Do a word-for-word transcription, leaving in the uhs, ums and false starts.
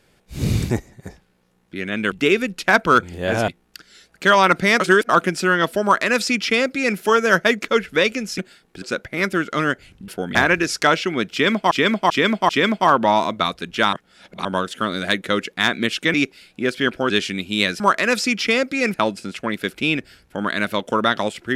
Be an ender. David Tepper. Yeah. He, the Carolina Panthers are considering a former N F C champion for their head coach vacancy. That Panthers owner for me had a discussion with Jim Har- Jim Har- Jim Har- Jim Harbaugh about the job. Harbaugh is currently the head coach at Michigan. E S P N reports position he has former N F C champion held since twenty fifteen. Former N F L quarterback also pre